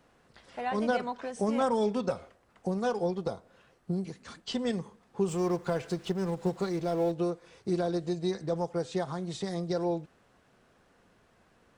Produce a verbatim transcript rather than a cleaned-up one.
Herhalde onlar, demokrasi... onlar oldu da, onlar oldu da, kimin huzuru kaçtı, kimin hukuku ihlal oldu, ihlal edildi, demokrasiye hangisi engel oldu?